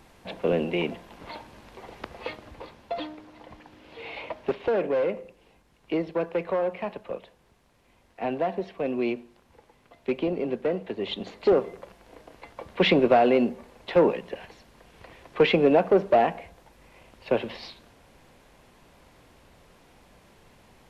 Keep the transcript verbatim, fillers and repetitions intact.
Well, indeed. The third way is what they call a catapult. And that is when we begin in the bent position, still pushing the violin towards us, pushing the knuckles back, sort of